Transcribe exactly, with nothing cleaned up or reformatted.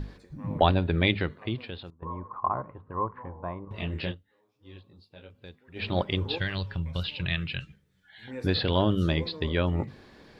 One of the major features of the new car is the rotary vane engine used instead of the traditional internal combustion engine. This alone makes the young